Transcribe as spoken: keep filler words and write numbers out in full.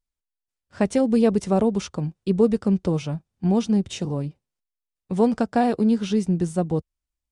Хотел бы я быть воробушком и бобиком тоже, можно и пчелой. Вон какая у них жизнь беззаботная.